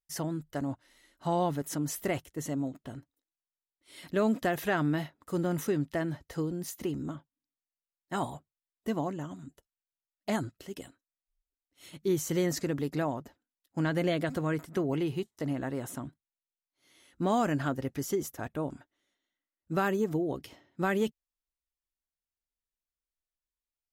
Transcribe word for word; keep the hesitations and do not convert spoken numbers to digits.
horisonten och havet som sträckte sig mot den. Långt där framme kunde hon skymta en tunn strimma. Ja, det var land. Äntligen. Iselin skulle bli glad. Hon hade legat och varit dålig i hytten hela resan. Maren hade det precis tvärtom. Varje våg, varje